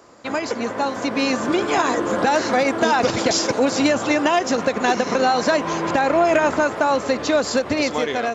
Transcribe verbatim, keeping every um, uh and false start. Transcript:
Понимаешь, не стал себе изменять, да, свои тактики. Уж если начал, так надо продолжать. Второй раз остался, чё ж, третий раз.